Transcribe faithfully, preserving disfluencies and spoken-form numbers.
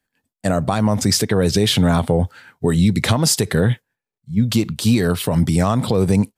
and our bi-monthly stickerization raffle, where you become a sticker, you get gear from Beyond Clothing